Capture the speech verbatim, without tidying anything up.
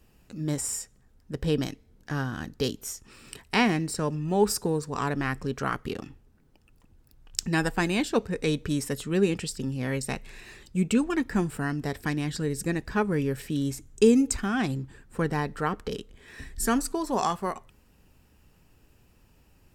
miss the payment uh, dates. And so most schools will automatically drop you. Now, the financial aid piece that's really interesting here is that you do want to confirm that financial aid is going to cover your fees in time for that drop date. Some schools will offer